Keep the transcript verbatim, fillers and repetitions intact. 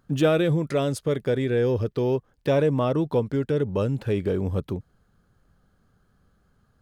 જ્યારે હું ટ્રાન્સફર કરી રહ્યો હતો ત્યારે મારું કોમ્પ્યુટર બંધ થઈ ગયું હતું.